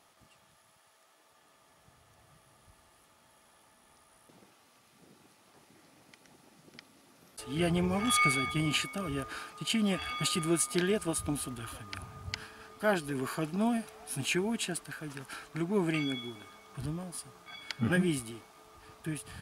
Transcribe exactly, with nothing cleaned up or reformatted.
Я не могу сказать, я не считал, я в течение почти двадцати лет в областном суде ходил. Каждый выходной, с ночевой часто ходил, в любое время года поднимался, на весь день. То есть